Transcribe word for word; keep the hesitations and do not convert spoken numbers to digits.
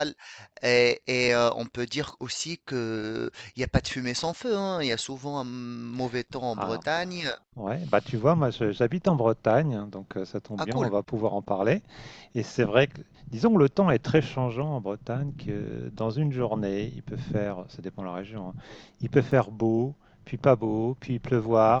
Et, et, euh, on peut dire aussi que il n'y a pas de fumée sans feu, hein. Il y a souvent un mauvais temps en Ah, Bretagne. ouais, bah tu vois, moi je- j'habite en Bretagne, hein, donc euh, ça tombe Ah, bien, on cool. va pouvoir en parler. Et c'est vrai que, disons que le temps est très changeant en Bretagne, que dans une journée, il peut faire, ça dépend de la région, hein, il peut faire beau, puis pas beau, puis pleuvoir.